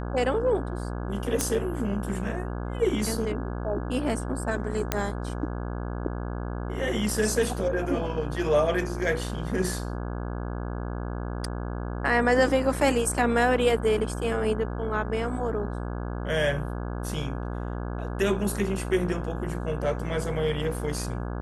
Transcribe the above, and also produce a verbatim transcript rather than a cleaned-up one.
cresceram juntos. E cresceram juntos, né? E é isso. Meu Deus, que responsabilidade. E é isso, essa é a história do, de Laura e dos gatinhos. Ah, mas eu fico feliz que a maioria deles tenham ido para um lar bem amoroso. É, sim. Tem alguns que a gente perdeu um pouco de contato, mas a maioria foi sim.